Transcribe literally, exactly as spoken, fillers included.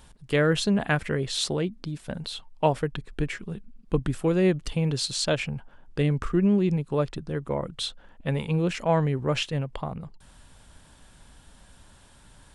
The garrison, after a slight defense, offered to capitulate, but before they obtained a cessation, they imprudently neglected their guards, and the English army rushed in upon them.